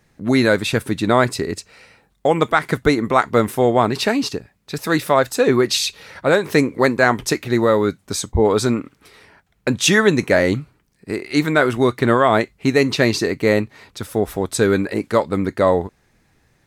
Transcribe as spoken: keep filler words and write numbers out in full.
win over Sheffield United, on the back of beating Blackburn four one, he changed it to three five two, which I don't think went down particularly well with the supporters. And and during the game, even though it was working all right, he then changed it again to four four two, and it got them the goal.